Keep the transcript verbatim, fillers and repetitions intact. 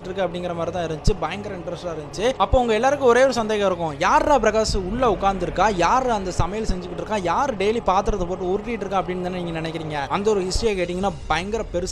இருக்கு அப்படிங்கிற மாதிரி தான் இருந்துச்சு. பயங்கர இன்ட்ரெஸ்டா இருந்துச்சு. அப்போ உங்க எல்லாருக்கும் ஒரே ஒரு சந்தேகம் இருக்கும், யாரா பிரகாஷ் உள்ள உட்கார்ந்துருக்கா, யார் அந்த சமையல் செஞ்சுக்கிட்டு இருக்கா, யார் டெய்லி பாத்திரத்தை போட்டு உருட்டிட்டு இருக்கா அப்படின்னு தானே நீங்க நினைக்கிறீங்க. அந்த ஒரு ஹிஸ்டரியை கேட்டீங்கன்னா பயங்கர பெருசு.